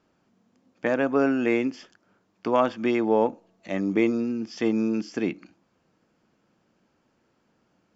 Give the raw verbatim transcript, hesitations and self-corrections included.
Pebble Lanes Tuas Bay Walk and Ban San Street